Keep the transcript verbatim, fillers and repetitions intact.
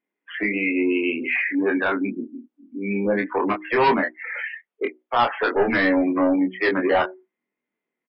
si, una riformazione e passa come un, un insieme di atti